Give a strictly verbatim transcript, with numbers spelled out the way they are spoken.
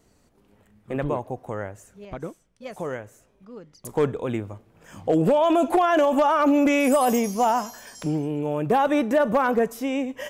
In the back of chorus. Yes. Pardon? Yes. Chorus. Good. It's called Oliver. Oh, woman, Quan over Ambi Oliver. On David the Bangachi.